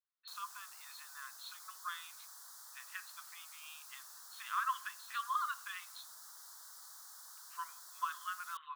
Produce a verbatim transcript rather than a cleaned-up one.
something is in that signal range that hits the P V. And see, I don't think, see, a lot of things from my limited